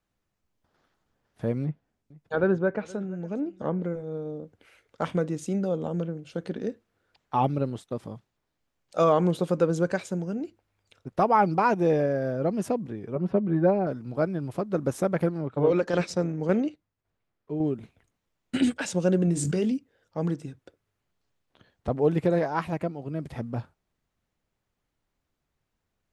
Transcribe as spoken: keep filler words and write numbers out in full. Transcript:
فاهمني؟ يعني ده بالنسبه لك احسن مغني عمرو آه، احمد ياسين ده ولا عمرو مش فاكر ايه؟ عمرو مصطفى. اه عمرو مصطفى ده بالنسبه لك احسن مغني؟ طبعا بعد رامي صبري. رامي صبري ده المغني المفضل، بس انا بكلمك طب اقول لك انا بقولكش. احسن مغني. قول. احسن مغني بالنسبه لي عمرو دياب. طب قول لي كده احلى كام اغنيه بتحبها.